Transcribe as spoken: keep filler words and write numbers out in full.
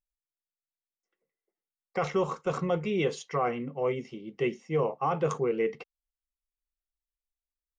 Gallwch ddychmygu y straen oedd hi deithio a dychwelyd